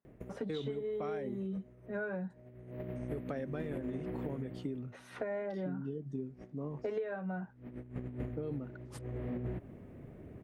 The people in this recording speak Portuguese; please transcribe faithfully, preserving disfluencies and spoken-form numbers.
Nossa, eu, de... meu pai. É. Meu pai é baiano, ele come aquilo. Sério? Meu Deus, nossa. Ele ama. Ama.